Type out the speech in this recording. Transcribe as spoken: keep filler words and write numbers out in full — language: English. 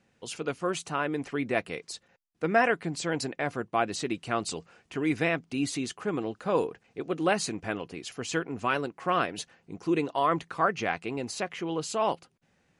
for the first time in three decades. The matter concerns an effort by the City Council to revamp D C's criminal code. It would lessen penalties for certain violent crimes, including armed carjacking and sexual assault.